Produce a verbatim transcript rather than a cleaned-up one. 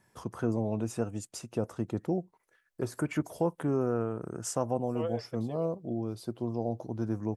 être présent dans les services psychiatriques et tout. Est-ce que tu crois que euh, ça va dans le Ouais, bon effectivement. chemin ou euh, c'est toujours en cours de développement?